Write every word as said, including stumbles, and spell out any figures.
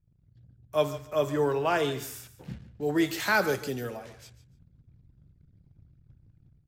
of, of your life will wreak havoc in your life.